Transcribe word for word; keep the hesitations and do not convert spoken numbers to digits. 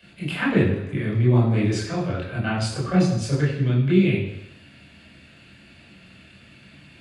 A cabin that the only one they discovered announced the presence of a human being.